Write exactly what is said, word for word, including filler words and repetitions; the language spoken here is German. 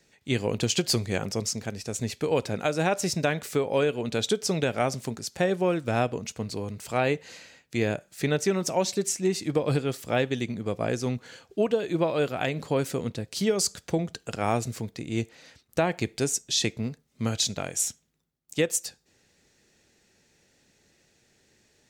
Ihre Unterstützung her, ansonsten kann ich das nicht beurteilen. Also herzlichen Dank für eure Unterstützung. Der Rasenfunk ist Paywall, Werbe- und Sponsorenfrei. Wir finanzieren uns ausschließlich über eure freiwilligen Überweisungen oder über eure Einkäufe unter kiosk punkt rasenfunk punkt de. Da gibt es schicken Merchandise. Jetzt